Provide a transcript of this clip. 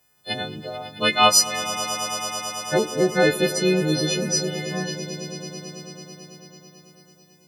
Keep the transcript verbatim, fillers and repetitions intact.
And, uh, like us. Oh, we're probably fifteen musicians.